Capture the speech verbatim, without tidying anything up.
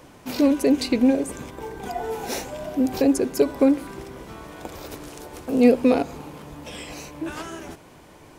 für uns entschieden hast. Und für unsere Zukunft. Ja,